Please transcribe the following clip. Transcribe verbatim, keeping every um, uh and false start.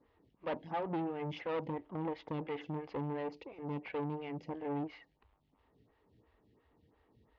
But how do you ensure that all establishments invest in their training and salaries?